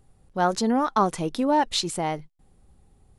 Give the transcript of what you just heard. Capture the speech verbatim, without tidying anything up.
"Well, General, I'll take you up," she said.